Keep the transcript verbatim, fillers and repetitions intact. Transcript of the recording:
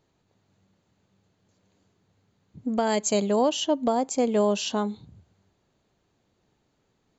батя леша батя леша